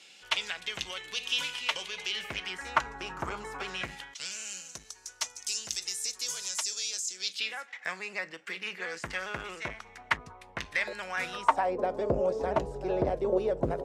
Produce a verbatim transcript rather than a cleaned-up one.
In the road wicked, but we build for this. Big room spinning. Mm. King for the city when you see we you see riches. And we got the pretty girls too. Them know I east side of emotion skill, yeah, the wave.